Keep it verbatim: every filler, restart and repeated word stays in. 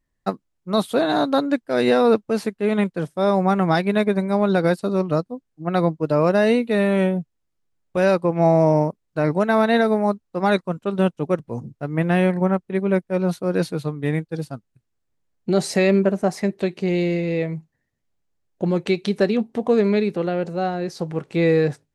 Ah, no suena tan descabellado después de que hay una interfaz humano-máquina que tengamos en la cabeza todo el rato, como una computadora ahí que pueda como, de alguna manera, como tomar el control de nuestro cuerpo. También hay algunas películas que hablan sobre eso y son bien interesantes. No sé, en verdad siento que como que quitaría un poco de mérito, la verdad, eso, porque